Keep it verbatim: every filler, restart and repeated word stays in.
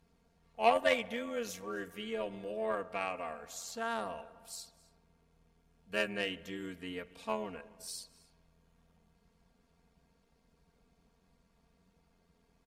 All they do is reveal more about ourselves than they do the opponents.